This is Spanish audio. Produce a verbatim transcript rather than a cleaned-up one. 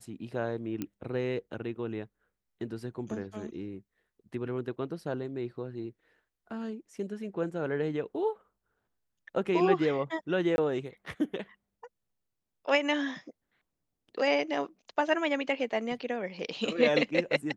sí, hija de mil, re, re Entonces compré ese Ujú. y tipo le pregunté cuánto sale y me dijo así, ay, ciento cincuenta dólares y yo, uh, ok, lo Uh, llevo, lo llevo, dije. bueno, bueno, pásame ya mi tarjeta, no quiero ver. Real que así